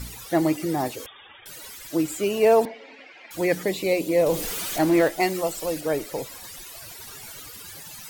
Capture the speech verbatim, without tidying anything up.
then we can measure. We see you, we appreciate you, and we are endlessly grateful.